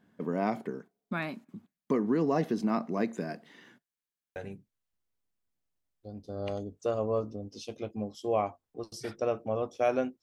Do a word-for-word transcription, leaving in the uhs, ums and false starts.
ever after. Right. But real life is not like that. يعني انت جبتها برضه، انت شكلك موسوعة وصلت ثلاث مرات فعلا.